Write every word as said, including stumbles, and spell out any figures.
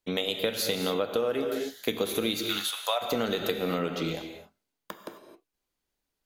makers e innovatori che costruiscono e supportino le tecnologie.